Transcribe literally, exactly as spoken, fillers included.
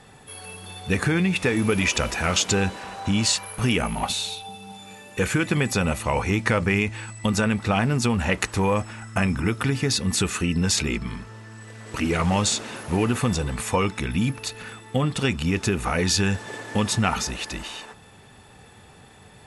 Der König, der über die Stadt herrschte, hieß Priamos. Er führte mit seiner Frau Hekabe und seinem kleinen Sohn Hektor ein glückliches und zufriedenes Leben. Priamos wurde von seinem Volk geliebt und regierte weise und nachsichtig.